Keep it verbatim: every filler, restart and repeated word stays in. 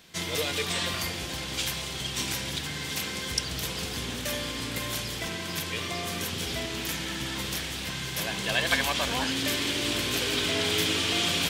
Baru Anda bisa tenang. Oke. Jalan, jalannya pakai motor.